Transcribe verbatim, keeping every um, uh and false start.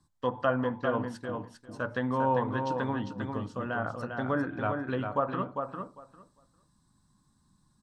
totalmente old Totalmente school. old O school. sea, O sea, tengo, de hecho tengo, tengo de mi, hecho mi tengo mi, mi consola, o sea, consola, tengo o sea, el- tengo la el- Play la Play cuatro cuatro